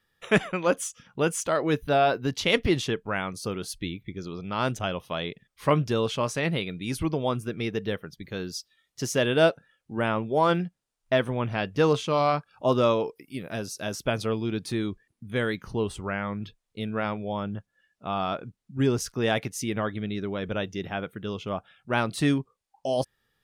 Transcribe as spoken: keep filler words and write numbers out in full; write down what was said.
let's let's start with uh, the championship round, so to speak, because it was a non-title fight from Dillashaw Sandhagen. These were the ones that made the difference, because to set it up, round one, everyone had Dillashaw, although, you know, as as Spencer alluded to, very close round in round one. Uh, realistically, I could see an argument either way, but I did have it for Dillashaw. Round two, all